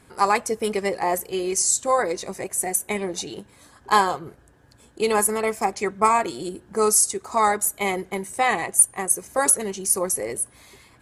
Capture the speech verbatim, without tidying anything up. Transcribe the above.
I like to think of it as a storage of excess energy. Um, you know, as a matter of fact, your body goes to carbs and, and fats as the first energy sources.